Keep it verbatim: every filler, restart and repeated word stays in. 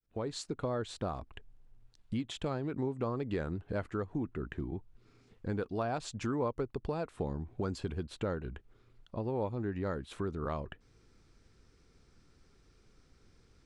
Twice the car stopped. Each time it moved on again after a hoot or two, and at last drew up at the platform whence it had started, although a hundred yards further out.